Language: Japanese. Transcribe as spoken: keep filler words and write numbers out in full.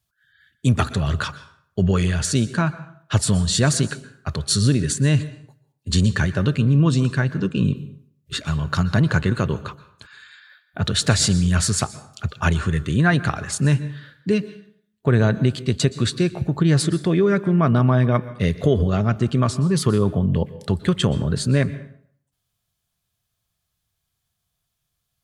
インパクトがあるか、覚えやすいか、発音しやすいか、あと綴りですね。字に書いたときに、文字に書いたときに、あの、簡単に書けるかどうか。あと、親しみやすさ。あと、ありふれていないかですね。で、これができてチェックして、ここクリアすると、ようやく、まあ、名前が、えー、候補が上がっていきますので、それを今度、特許庁のですね、